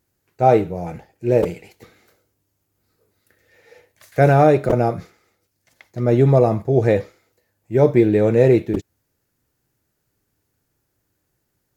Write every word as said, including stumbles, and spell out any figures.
taivaan leilit. Tänä aikana tämä Jumalan puhe Jobille on erityisesti